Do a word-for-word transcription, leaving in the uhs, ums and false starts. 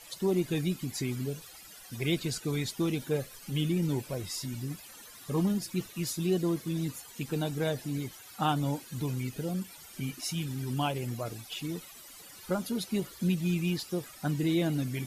историка Вики Циглер, греческого историка Мелину Пайсиду, румынских исследовательниц иконографии Анну Думитрон и Сильвию Мариен Баруччи, французских медиевистов Андриана Белькова,